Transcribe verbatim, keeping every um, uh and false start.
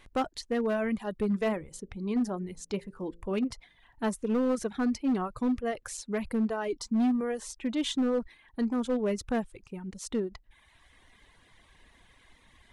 But there were and had been various opinions on this difficult point, as the laws of hunting are complex, recondite, numerous, traditional, and not always perfectly understood.